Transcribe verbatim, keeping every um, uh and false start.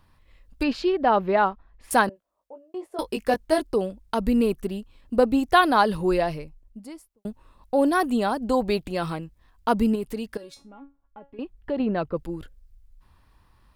ਪਿਸ਼ੀ ਦਾ ਵਿਆਹ ਸੰਨ ਉੱਨੀ ਸੌ ਇਕਹੱਤਰ ਤੋਂ ਅਭਿਨੇਤਰੀ ਬਬੀਤਾ ਨਾਲ ਹੋਇਆ ਹੈ, ਜਿਸ ਤੋਂ ਉਨ੍ਹਾਂ ਦੀਆਂ ਦੋ ਬੇਟੀਆਂ ਹਨ, ਅਭਿਨੇਤਰੀ ਕਰਿਸ਼ਮਾ ਅਤੇ ਕਰੀਨਾ ਕਪੂਰ।